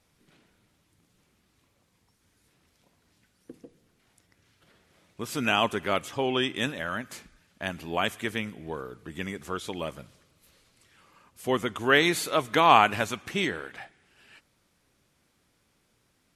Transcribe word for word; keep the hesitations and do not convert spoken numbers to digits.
Listen now to God's holy, inerrant, and life-giving word, beginning at verse eleven. For the grace of God has appeared,